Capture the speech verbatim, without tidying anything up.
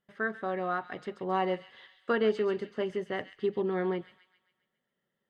for a photo op. I took a lot of footage. I went to places that people normally